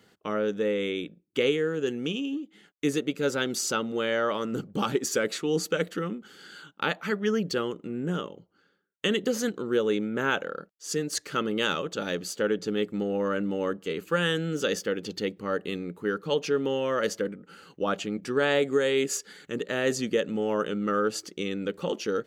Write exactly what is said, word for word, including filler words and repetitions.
Are they gayer than me? Is it because I'm somewhere on the bisexual spectrum? I, I really don't know. And it doesn't really matter. Since coming out, I've started to make more and more gay friends. I started to take part in queer culture more. I started watching Drag Race. And as you get more immersed in the culture,